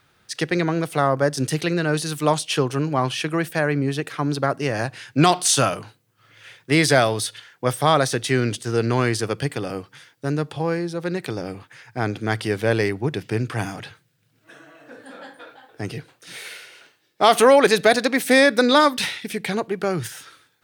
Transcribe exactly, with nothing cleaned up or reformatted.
skipping among the flower beds and tickling the noses of lost children while sugary fairy music hums about the air. Not so. These elves were far less attuned to the noise of a piccolo than the poise of a Niccolo, and Machiavelli would have been proud. Thank you. After all, it is better to be feared than loved, if you cannot be both.